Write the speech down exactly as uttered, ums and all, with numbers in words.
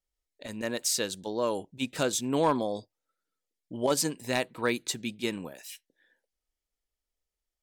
And then it says below, because normal wasn't that great to begin with.